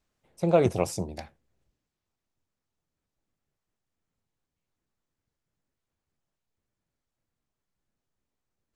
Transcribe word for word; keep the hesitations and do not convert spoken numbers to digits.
생각이 들었습니다.